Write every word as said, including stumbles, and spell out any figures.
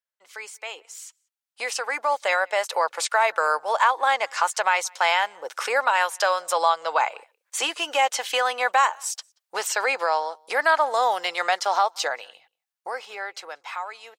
free space. Your Cerebral therapist or prescriber will outline a customized plan with clear milestones along the way, so you can get to feeling your best. With Cerebral, you're not alone in your mental health journey. We're here to empower you